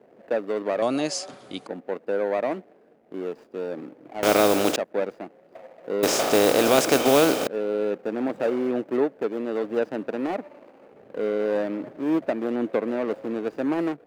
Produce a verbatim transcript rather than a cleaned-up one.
Dos varones y con portero varón, y este, ha agarrado mucha fuerza. Este, el básquetbol, eh, tenemos ahí un club que viene dos días a entrenar, eh, y también un torneo los fines de semana.